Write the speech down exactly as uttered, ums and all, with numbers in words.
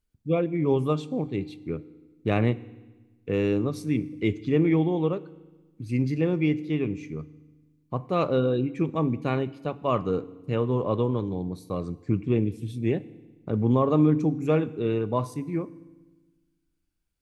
güzel bir yozlaşma ortaya çıkıyor. Yani e, nasıl diyeyim, etkileme yolu olarak zincirleme bir etkiye dönüşüyor. Hatta e, hiç unutmam, bir tane kitap vardı. Theodor Adorno'nun olması lazım. Kültür Endüstrisi diye. Hani bunlardan böyle çok güzel e, bahsediyor.